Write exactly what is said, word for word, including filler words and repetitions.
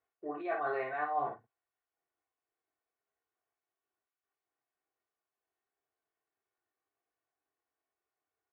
ครูเรียกมาเลยหน้าห้อง